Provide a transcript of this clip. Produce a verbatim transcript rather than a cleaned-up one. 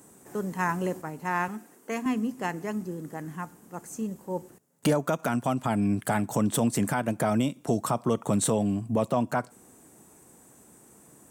ต้นทางและปลายทางแต่ให้มีการยั่งยืนการรับวัคซีนครบเกี่ยวกับการผ่อนผันการขนส่งสินค้าดังกล่าวนี้ผู้ขับรถขนส่งบ่ต้องกัก